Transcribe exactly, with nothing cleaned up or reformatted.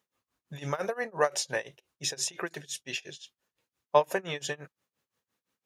The Mandarin rat snake is a secretive species, often using